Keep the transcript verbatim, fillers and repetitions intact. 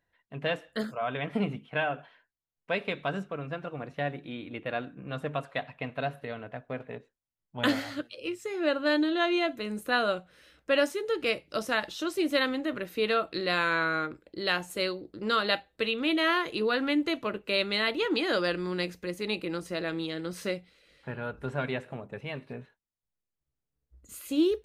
Entonces, probablemente ni siquiera, puede que pases por un centro comercial y, y literal no sepas que- a qué entraste o no te acuerdes. Bueno, Eso es verdad, no lo había pensado. Pero siento que, o sea, yo sinceramente prefiero la, la seg- no, la primera igualmente porque me daría miedo verme una expresión y que no sea la mía, no sé. pero tú sabrías cómo te sientes. Sí,